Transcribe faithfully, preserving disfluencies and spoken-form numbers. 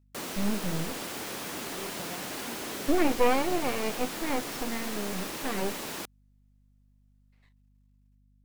Uhum. Mas é, é reflexo, né, do pai.